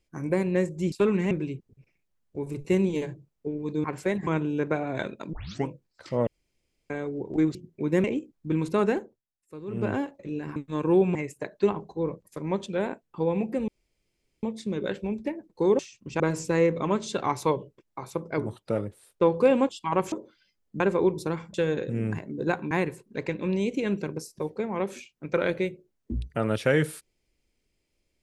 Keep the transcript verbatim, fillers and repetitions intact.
عندها الناس دي وصلوا نهائي بلي وفيتينيا ودول عارفين هما اللي بقى خالص. و- و- وده نهائي بالمستوى ده. فدول مم. بقى اللي هم- روما هيستقتلوا على الكوره. فالماتش ده هو ممكن ماتش ما يبقاش ممتع كوره مش عارف، بس هيبقى ماتش اعصاب اعصاب قوي. مختلف. توقعي الماتش ما اعرفش، بعرف اقول بصراحه مش... مم. لا ما عارف، لكن امنيتي انتر، بس توقعي ما اعرفش. انت رايك ايه؟ انا شايف